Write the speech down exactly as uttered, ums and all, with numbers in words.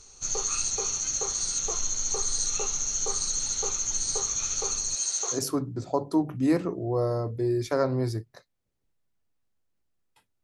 اسود بتحطه كبير وبيشغل ميوزك.